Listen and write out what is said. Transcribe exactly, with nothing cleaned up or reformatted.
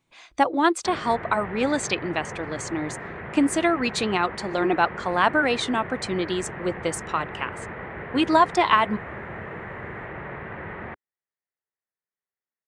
that wants to help our real estate investor listeners consider reaching out to learn about collaboration opportunities with this podcast. We'd love to add